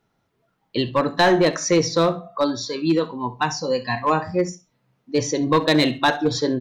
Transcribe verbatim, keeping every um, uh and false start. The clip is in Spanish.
El portal de acceso, concebido como paso de carruajes, desemboca en el patio central.